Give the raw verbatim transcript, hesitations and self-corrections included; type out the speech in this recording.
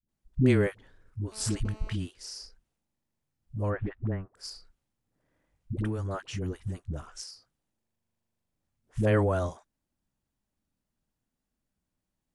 spirit will sleep in peace, nor if it thinks, it will not surely think thus. Farewell.